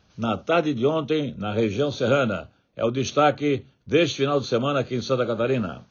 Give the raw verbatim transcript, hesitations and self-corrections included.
na tarde de ontem na região serrana. É o destaque deste final de semana aqui em Santa Catarina.